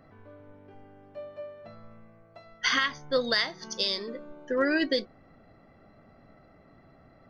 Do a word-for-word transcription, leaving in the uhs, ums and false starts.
Past the left end, through the